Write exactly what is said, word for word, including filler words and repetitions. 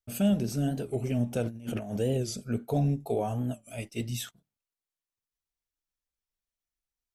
À la fin des Indes orientales néerlandaises, le Kong Koan a été dissous.